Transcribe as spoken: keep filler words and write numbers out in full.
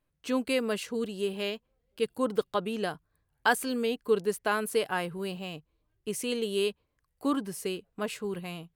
چونکہ مشہور یہ ہے کہ کرد قبیلہ اصل میں کردستان سے آئے ہوئے ہیں اسی لیے کرد سے مشہور ہیں۔